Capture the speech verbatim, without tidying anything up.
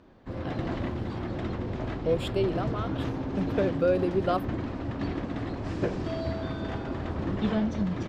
Hoş değil ama böyle bir laf.